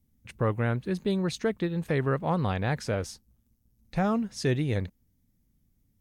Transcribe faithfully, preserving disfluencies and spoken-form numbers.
programs is being restricted in favor of online access. Town, city, and